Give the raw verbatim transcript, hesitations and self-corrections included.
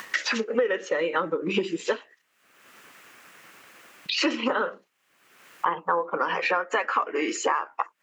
就为了钱也要努力一下，是这样。哎，那我可能还是要再考虑一下吧。